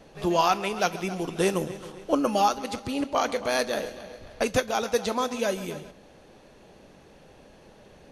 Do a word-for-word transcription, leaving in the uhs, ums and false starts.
दुआ नहीं लगती मुर्दे नूं, वो नमाज विच पीन पा के पै जाए। इत्थे गल ते जमा दी आई है।